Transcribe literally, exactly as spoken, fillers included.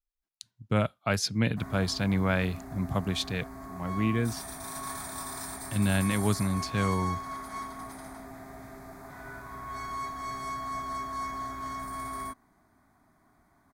but I submitted the post anyway and published it for my readers. And then it wasn't until